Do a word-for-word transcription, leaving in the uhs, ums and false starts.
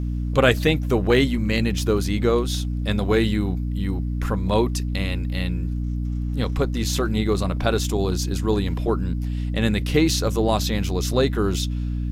But I think the way you manage those egos and the way you you promote and and you know put these certain egos on a pedestal is is really important. And in the case of the Los Angeles Lakers,